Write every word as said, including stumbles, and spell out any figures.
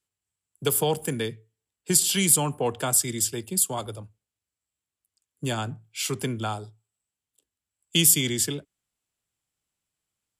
The ഫോർത്തിൻ്റെ history zone podcast സീരീസിലേക്ക് സ്വാഗതം. ഞാൻ ശ്രുതിൻ ലാൽ. ഈ സീരീസിൽ